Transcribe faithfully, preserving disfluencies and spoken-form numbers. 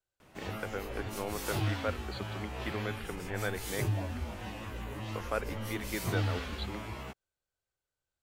انت فاهم ان هو مثلا في فرق ستمية كيلو متر من هنا لهناك، ففرق كبير جدا او خمسمية